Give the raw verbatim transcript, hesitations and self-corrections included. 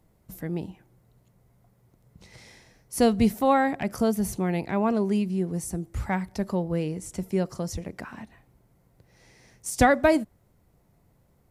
for me. So before I close this morning, I want to leave you with some practical ways to feel closer to God. Start by